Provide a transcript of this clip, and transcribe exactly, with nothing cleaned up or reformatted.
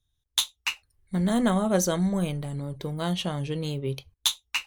munaana wabazamu mwenda notunga nshanju n'ibiri.